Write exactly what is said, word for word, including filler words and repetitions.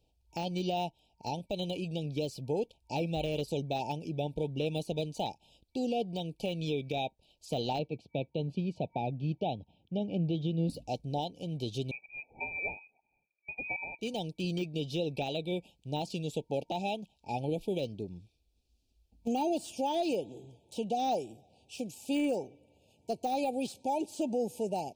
Anila, ang pananaig ng Yes Vote ay mareresolba ang ibang problema sa bansa tulad ng ten-year gap sa life expectancy sa pagitan ng indigenous at non-indigenous. Tinang tinig ni Jill Gallagher na sinusuportahan ang referendum. No Australian today should feel that they are responsible for that.